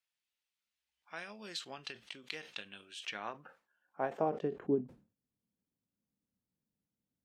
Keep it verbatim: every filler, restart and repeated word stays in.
I always wanted to get a nose job. I thought it would